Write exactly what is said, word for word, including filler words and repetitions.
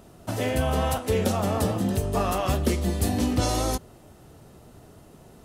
Ea, ea.